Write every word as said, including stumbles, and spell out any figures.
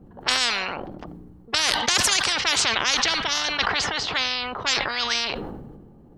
Um, but that's my confession. I jump on the Christmas train quite early.